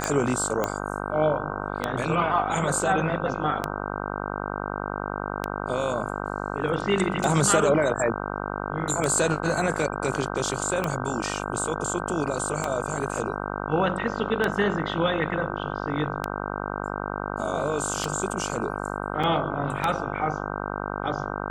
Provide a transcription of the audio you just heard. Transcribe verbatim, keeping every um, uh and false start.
حلوه ليه الصراحه. اه يعني مع انه الصراحه احمد احمد سعد سعد بحب اسمع له. اه العسيلي بتحب احمد تسمع سعد اقول له؟ لك على حاجه. احمد امم سعد ده انا ك... ك... كشخصيه ما بحبوش، بس هو قصته لا الصراحه في حاجات حلوه. هو تحسه كده ساذج شويه كده في شخصيته. اه هو شخصيته مش حلوه. اه اه حصل حصل حصل.